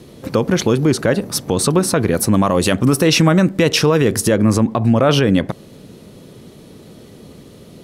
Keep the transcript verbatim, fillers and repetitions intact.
то пришлось бы искать способы согреться на морозе. В настоящий момент пять человек с диагнозом обморожения